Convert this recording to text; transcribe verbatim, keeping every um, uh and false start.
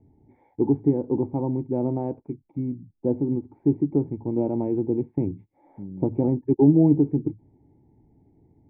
Eu gostei, eu gostava muito dela na época que, dessas músicas que você citou, assim, quando eu era mais adolescente. Só Hum. que ela entregou muito, assim, porque